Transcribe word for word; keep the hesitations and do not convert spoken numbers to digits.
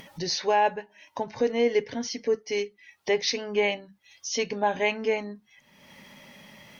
de Souabe comprenait les principautés d'Etschingen, Sigmaringen,